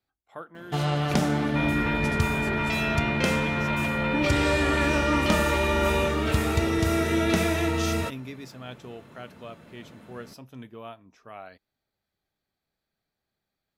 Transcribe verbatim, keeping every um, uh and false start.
Partners. And give you some actual practical application for it, something to go out and try.